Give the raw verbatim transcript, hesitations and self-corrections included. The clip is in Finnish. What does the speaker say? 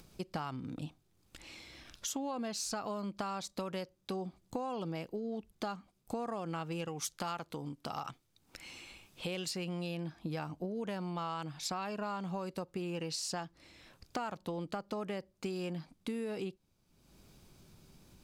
Tammi. Suomessa on taas todettu kolme uutta koronavirustartuntaa. Helsingin ja Uudenmaan sairaanhoitopiirissä tartunta todettiin työikäisellä